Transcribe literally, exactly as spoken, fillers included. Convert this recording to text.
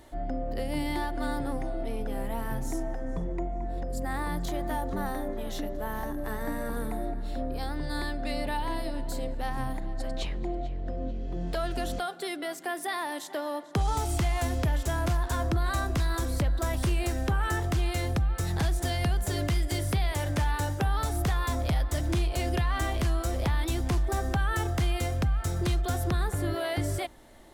Ты обманул меня раз, значит обманешь и два. Я набираю тебя. Зачем? Только чтоб тебе сказать, что после каждого обмана все плохие парни остаются без десерта. Просто я так не играю, я не кукла Барби, не пластмассовая сеть.